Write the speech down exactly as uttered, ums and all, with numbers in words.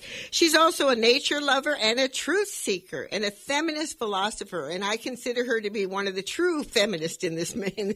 She's also a nature lover and a truth seeker and a feminist philosopher, and I consider her to be one of the true feminists in this in